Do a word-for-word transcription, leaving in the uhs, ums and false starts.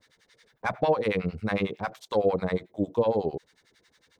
Apple เองใน App Store ใน Google